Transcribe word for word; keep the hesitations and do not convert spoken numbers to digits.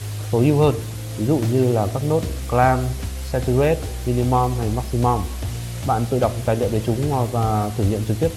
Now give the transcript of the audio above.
tối ưu hơn, ví dụ như là các nốt clamp, saturate, minimum hay maximum. Bạn tự đọc tài liệu để chúng và thử nghiệm trực tiếp